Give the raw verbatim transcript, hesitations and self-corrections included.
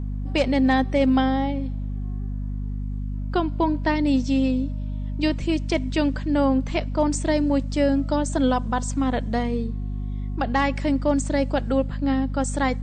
ពាក្យអ្នកណាទេម៉ែកំពុងតែនិយាយយោធាចិត្តយងក្នុងធាក់កូនស្រីមួយជើងក៏សន្លប់បាត់ស្មារតីម្ដាយឃើញកូនស្រីគាត់ដួលផ្ងាក៏ស្រែក